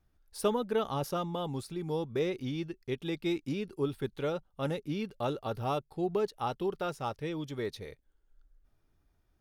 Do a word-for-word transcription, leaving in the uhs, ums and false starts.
સમગ્ર આસામમાં મુસ્લિમો બે ઈદ એટલે કે ઈદ ઉલ ફિત્ર અને ઈદ અલ અધા ખૂબ જ આતુરતા સાથે ઉજવે છે.